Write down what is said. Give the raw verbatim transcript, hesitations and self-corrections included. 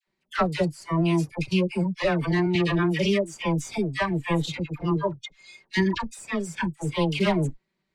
Kapplöpsångens ögonen medan han vred sig åt sidan för att försöka komma bort. Men Axel satte sig gräns.